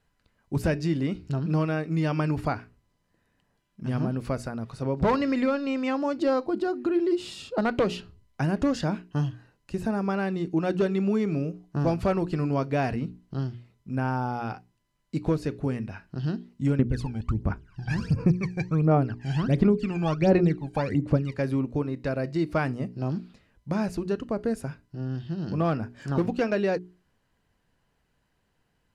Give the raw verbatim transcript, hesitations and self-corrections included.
usajili naona ni ya manufaa. Ni ya uh-huh. manufaa sana kwa sababu pauni milioni mia moja kwa Jack Grealish anatosha. Anatosha? Uh-huh. Kisa na maana ni unajua ni muhimu uh-huh. kwa mfano ukinunua gari uh-huh. na ikose kwenda. Hiyo uh-huh. ni pesa umetupa. Uh-huh. Unaona? Uh-huh. Lakini ukinunua gari ni kufanyia kazi ulikuwa unatarajia ifanye. Naam. Basi hujatupa pesa. Uh-huh. Unaona? Uh-huh. Kwa hivyo ukiangalia